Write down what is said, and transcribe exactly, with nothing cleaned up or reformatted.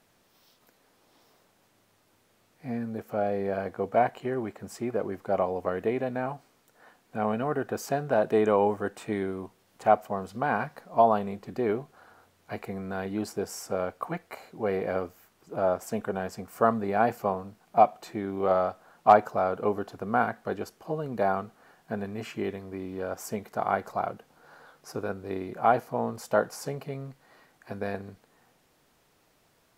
And if I uh, go back here, we can see that we've got all of our data now. Now in order to send that data over to Tabform's Mac, all I need to do, I can uh, use this uh, quick way of uh, synchronizing from the iPhone up to uh, iCloud over to the Mac by just pulling down and initiating the uh, sync to iCloud. So then the iPhone starts syncing, and then